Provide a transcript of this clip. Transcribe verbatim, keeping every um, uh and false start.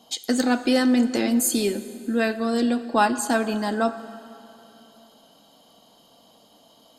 es rápidamente vencido, luego de lo cual Sabrina lo